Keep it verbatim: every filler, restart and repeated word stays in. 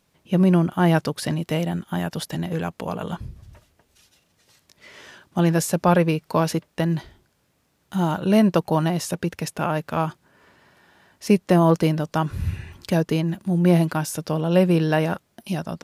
ja minun ajatukseni teidän ajatustenne yläpuolella. Mä olin tässä pari viikkoa sitten ää, lentokoneessa pitkästä aikaa. Sitten oltiin, tota, käytiin mun miehen kanssa tuolla levillä ja, ja tota,